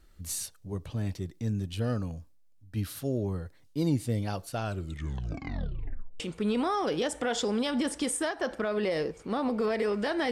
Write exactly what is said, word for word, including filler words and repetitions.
were planted in the journal before anything outside of the journal. Очень понимала. Я спрашивала, меня в детский сад отправляют. Мама говорила, да, Надя?